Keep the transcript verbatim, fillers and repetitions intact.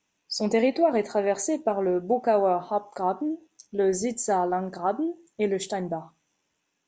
Son territoire est traversé par le Böckower Hauptgraben, le Sitzer Langgraben et le Steinbach.